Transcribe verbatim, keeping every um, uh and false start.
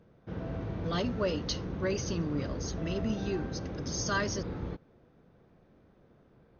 Lightweight racing wheels may be used, but the sizes